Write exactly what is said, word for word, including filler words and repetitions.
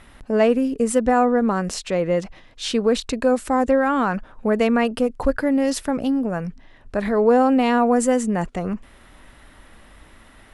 Lady Isabel remonstrated. She wished to go farther on, where they might get quicker news from England, but her will now was as nothing.